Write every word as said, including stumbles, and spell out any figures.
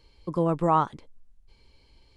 will go abroad.